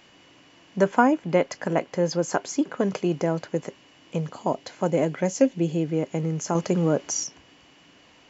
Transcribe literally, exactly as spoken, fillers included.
The five debt collectors were subsequently dealt with in court for their aggressive behaviour and insulting words.